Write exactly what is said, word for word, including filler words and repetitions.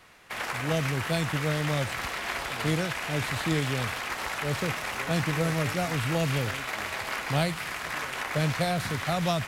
Lovely. Thank you very much. Peter, nice to see you again. Yes, sir. Thank you very much. That was lovely. Mike, fantastic. How about